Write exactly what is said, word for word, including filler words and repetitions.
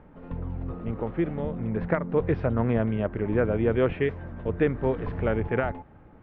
Nin confirmo, nin descarto, esa non é a miña prioridade a día de hoxe, o tempo esclarecerá